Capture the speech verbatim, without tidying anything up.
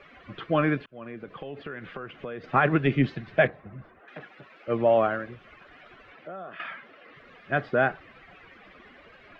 twenty to twenty. The Colts are in first place, tied with the Houston Texans, of all irony. Uh, that's that.